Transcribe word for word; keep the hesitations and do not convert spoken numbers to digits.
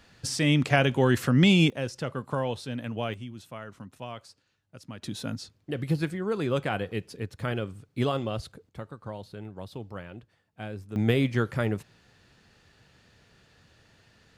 Same category for me as Tucker Carlson and why he was fired from Fox. That's my two cents. Yeah, because if you really look at it, it's it's kind of Elon Musk, Tucker Carlson, Russell Brand as the major kind of